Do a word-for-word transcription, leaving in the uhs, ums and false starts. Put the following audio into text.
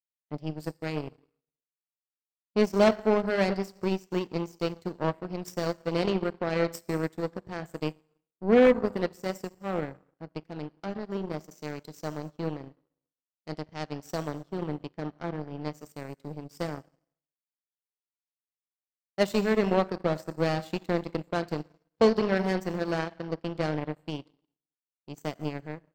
and he was afraid. His love for her and his priestly instinct to offer himself in any required spiritual capacity warred with an obsessive horror of becoming utterly necessary to someone human, and of having someone human become utterly necessary to himself. As she heard him walk across the grass, she turned to confront him, folding her hands in her lap and looking down at her feet. He sat near her,